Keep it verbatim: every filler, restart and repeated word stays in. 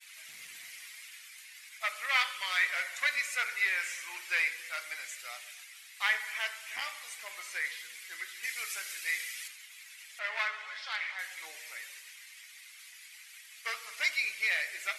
Throughout my uh, twenty-seven years as ordained uh, minister, I've had countless conversations in which people have said to me, oh, I wish I had your faith. But the thinking here is that